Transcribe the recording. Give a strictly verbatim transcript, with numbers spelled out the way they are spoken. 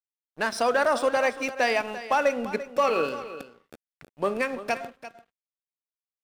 Nah, saudara-saudara kita yang paling getol mengangkat